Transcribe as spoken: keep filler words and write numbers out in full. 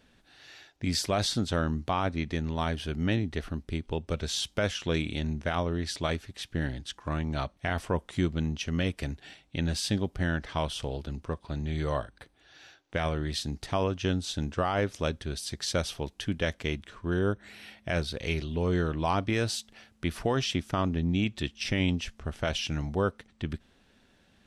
These lessons are embodied in the lives of many different people, but especially in Valerie's life experience growing up Afro-Cuban Jamaican in a single-parent household in Brooklyn, New York. Valerie's intelligence and drive led to a successful two-decade career as a lawyer lobbyist before she found a need to change profession and work to be